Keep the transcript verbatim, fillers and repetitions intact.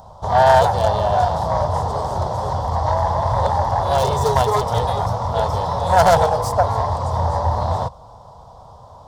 Oh, okay, yeah. Uh, he's in my team, right? Okay.